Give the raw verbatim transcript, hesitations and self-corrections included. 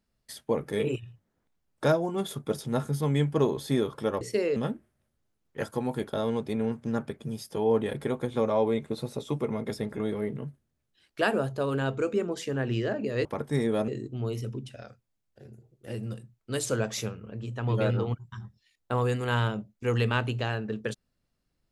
Es porque Sí, cada uno de sus personajes son bien producidos, claro. ese, ¿No? Es como que cada uno tiene un- una pequeña historia. Creo que es logrado ver incluso hasta Superman que se ha incluido hoy, ¿no? claro, hasta una propia emocionalidad que a veces, Aparte de Batman, eh, como dice, pucha, eh, eh, no, no es solo acción, ¿no? Aquí estamos viendo claro. una, estamos viendo una problemática del personaje.